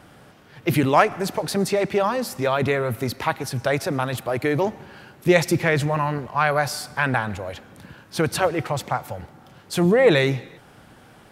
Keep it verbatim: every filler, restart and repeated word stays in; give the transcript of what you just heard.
If you like this proximity A P Is, the idea of these packets of data managed by Google, the S D Ks run on iOS and Android. So it's totally cross-platform. So really,